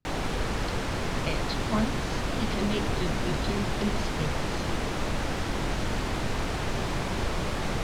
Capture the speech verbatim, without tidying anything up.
At once he connected with you in space.